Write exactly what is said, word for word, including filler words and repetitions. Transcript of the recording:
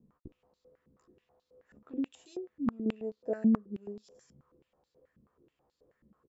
включи не улетай ввысь